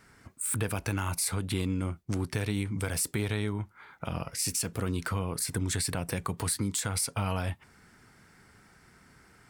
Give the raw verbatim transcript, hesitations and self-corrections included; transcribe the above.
v devatenáct hodin v úterý v Respiriu. Sice pro nikoho se to může si dát jako pozdní čas, ale